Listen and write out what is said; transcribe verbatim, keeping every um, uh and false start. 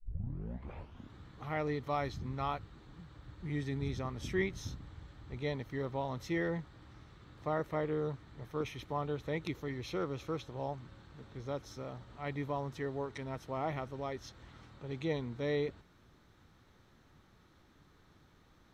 highly advised not using these on the streets. Again, if you're a volunteer, firefighter, or first responder, thank you for your service, first of all, because that's uh, I do volunteer work and that's why I have the lights. But again, they